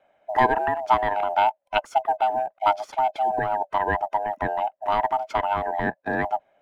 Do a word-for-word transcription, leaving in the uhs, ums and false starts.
governor ജനറലിന്റെ എക്സിക്യൂട്ടീവും ലെജിസ്ലേറ്റീവുമായ ഉത്തരവാദിത്തങ്ങൾ തന്നെ വേർതിരിച്ചറിയാനുള്ള ഏത്